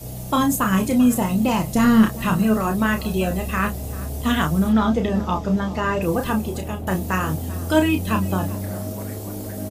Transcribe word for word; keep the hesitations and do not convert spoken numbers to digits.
ตอนสายจะมีแสงแดดจ้าทำให้ร้อนมากทีเดียวนะคะถ้าหากว่าน้องๆจะเดินออกกำลังกายหรือว่าทำกิจกรรมต่างๆก็รีบทำตอน